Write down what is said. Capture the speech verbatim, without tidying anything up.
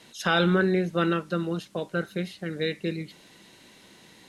Salmon is one of the most popular fish and very delicious.